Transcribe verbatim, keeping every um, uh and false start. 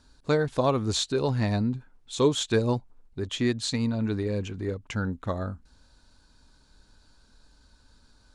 Claire thought of the still hand, so still that she had seen under the edge of the upturned car.